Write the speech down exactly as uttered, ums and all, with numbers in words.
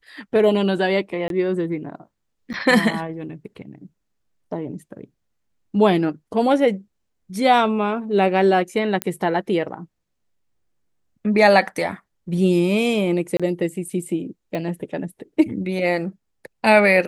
Pero no, no sabía que había sido asesinado. Ah, John F. Kennedy. Está bien, está bien. Bueno, ¿cómo se llama la galaxia en la que está la Tierra? Vía Láctea. Bien, excelente. Sí, sí, sí. Ganaste, ganaste. Bien. A ver,